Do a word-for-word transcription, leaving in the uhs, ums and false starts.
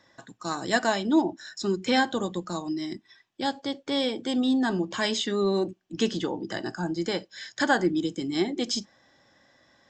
とか、野外のそのテアトロとかをね、やってて、で、みんなも大衆劇場みたいな感じで、タダで見れてね、で、ち